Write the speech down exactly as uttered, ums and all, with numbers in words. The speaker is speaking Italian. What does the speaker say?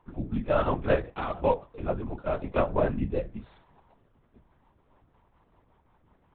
repubblicano Greg Abbott e la democratica Wendy Davis.